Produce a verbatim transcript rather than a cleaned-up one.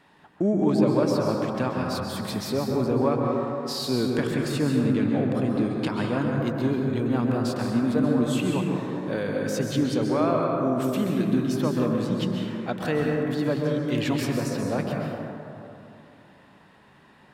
où Ozawa sera plus tard son successeur. Ozawa se perfectionne également auprès de Karajan et de Leonard Bernstein. Et nous allons le suivre, euh, Seiji Ozawa, au fil de l'histoire de la musique, après Vivaldi et Jean-Sébastien Bach.